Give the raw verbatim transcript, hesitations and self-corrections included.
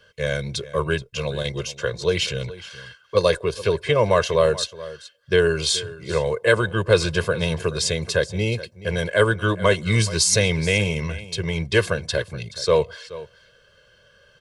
and original language translation. But like with Filipino martial arts, there's, you know, every group has a different name for the same technique, and then every group might use the same name to mean different techniques. So